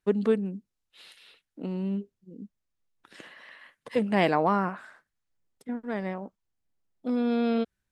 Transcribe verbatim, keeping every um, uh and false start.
บึ้นบึ้นอืมถึงไหนแล้วว่าเที่ยวไหนแล้วอืม